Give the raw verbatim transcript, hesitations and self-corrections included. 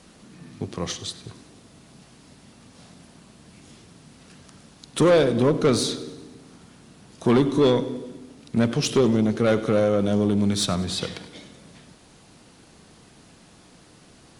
u prošlosti. To je dokaz koliko ne poštujemo i na kraju krajeva ne volimo ni sami sebe.